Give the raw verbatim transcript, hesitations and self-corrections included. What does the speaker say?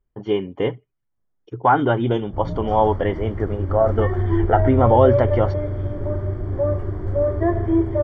gente che quando arriva in un posto nuovo, per esempio, mi ricordo la prima volta che ho